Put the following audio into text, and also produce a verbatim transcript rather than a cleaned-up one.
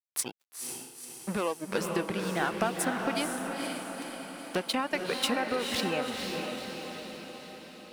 Bylo vůbec dobrý nápad sem chodit? Začátek večera byl příjemný.